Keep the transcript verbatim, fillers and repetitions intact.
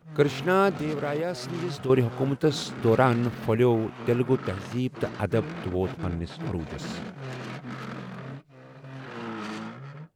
کرشنا دیورایا سنٛدِس دورِ حکومتس دوران پھۄلیٚو تیلگو تہذیٖب تہٕ ادب تہٕ ووت پننِس عروجس۔